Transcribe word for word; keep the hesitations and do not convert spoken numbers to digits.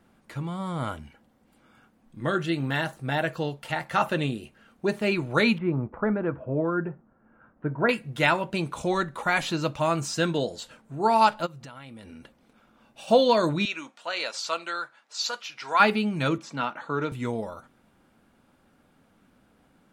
Come on. Merging mathematical cacophony with a raging primitive horde, the great galloping chord crashes upon cymbals, wrought of diamond. Whole are we to play asunder such driving notes not heard of yore.